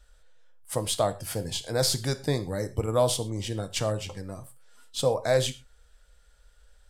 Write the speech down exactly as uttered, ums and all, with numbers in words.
from start to finish. And that's a good thing, right? But it also means you're not charging enough. So as you